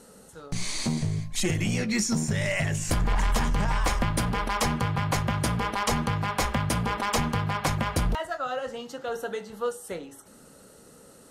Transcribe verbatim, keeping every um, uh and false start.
So. Cheirinho de sucesso. Mas agora, gente, eu quero saber de vocês.